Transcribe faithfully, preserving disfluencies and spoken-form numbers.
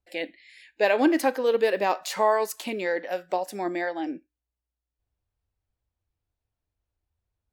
second. But I wanted to talk a little bit about Charles Kinnaird of Baltimore, Maryland.